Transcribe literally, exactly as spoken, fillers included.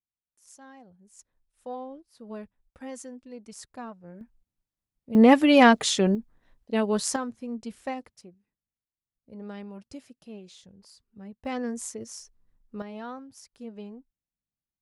Silence faults were presently discovered. In every action there was something defective. In my mortifications, my penances, my almsgiving,